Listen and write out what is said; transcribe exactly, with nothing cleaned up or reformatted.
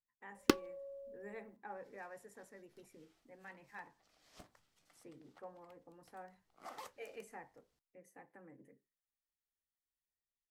Así es. Entonces, a ve a veces se hace difícil de manejar. Sí, como como sabes. E exacto, exactamente.